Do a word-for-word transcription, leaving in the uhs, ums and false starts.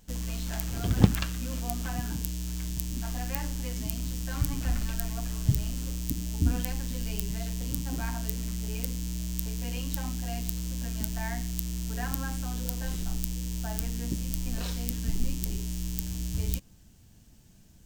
presidente da Câmara e o Bom Paraná. Através do presidente, estamos encaminhando a Vossa Excelência o projeto de lei zero trinta barra dois mil e treze, referente a um crédito suplementar por anulação de dotação para o exercício financeiro de dois mil e treze.